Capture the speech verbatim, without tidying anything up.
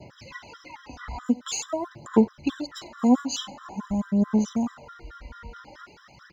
Хочу купить мужу лыжи.